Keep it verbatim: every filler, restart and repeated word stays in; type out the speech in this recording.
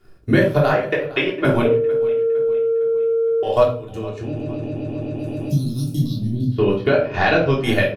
मैं फ्लाइट तकरीब में होने बहुत पुरजोश हूँ, सोचकर हैरत होती है।